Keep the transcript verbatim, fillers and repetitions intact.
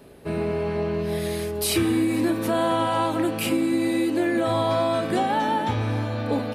Tu ne parles qu'une langue.